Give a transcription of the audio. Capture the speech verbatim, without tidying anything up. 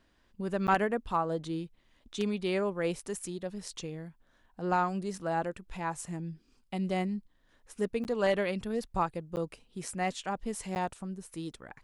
With a muttered apology, Jimmie Dale raised the seat of his chair, allowing this letter to pass him, and then, slipping the letter into his pocketbook, he snatched up his hat from the seat rack.